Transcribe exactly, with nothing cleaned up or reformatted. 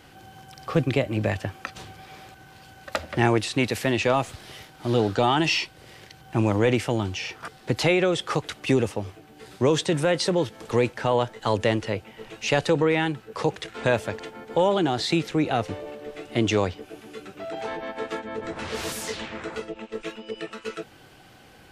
Couldn't get any better. Now we just need to finish off a little garnish and we're ready for lunch. Potatoes cooked beautiful. Roasted vegetables, great color, al dente. Chateaubriand cooked perfect. All in our C three oven. Enjoy.